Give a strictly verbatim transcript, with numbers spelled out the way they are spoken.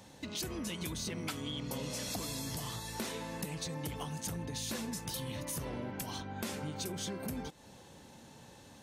真的有些迷蒙。滚吧，带着你肮脏的身体走吧，你就是蝴蝶。